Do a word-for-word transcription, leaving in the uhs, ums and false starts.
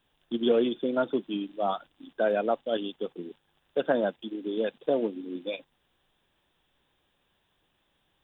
ဒီပြီးတော့စိန်လားဆိုပြီးကဒီတရားလောက်သွားရေးအတွက်ကိုသက်ဆိုင်ရာပြည်သူတွေရဲ့ထက်ဝင်တွေနဲ့